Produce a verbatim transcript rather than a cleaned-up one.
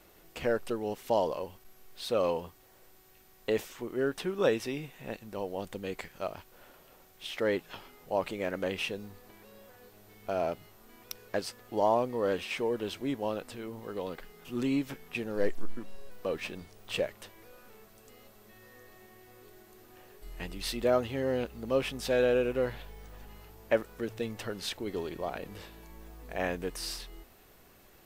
character will follow. So if we're too lazy and don't want to make a straight walking animation uh, as long or as short as we want it to, we're going to leave generate motion checked. And you see down here in the motion set editor, everything turns squiggly lined, and it's